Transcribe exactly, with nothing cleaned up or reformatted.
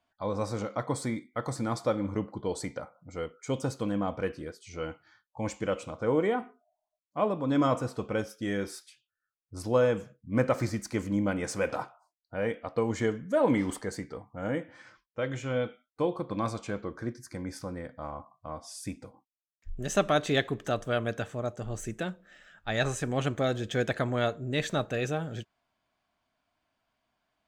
Ale zase, že ako si, ako si nastavím hrúbku toho sita, že čo cez to nemá pretiesť, že konšpiračná teória, alebo nemá cez to pretiesť zlé metafyzické vnímanie sveta. Hej? A to už je veľmi úzke sito. Hej? Takže toľko to na začiatok, kritické myslenie a, a sito. Mne sa páči, Jakub, tá tvoja metafora toho sita. A ja zase môžem povedať, že čo je taká moja dnešná téza, že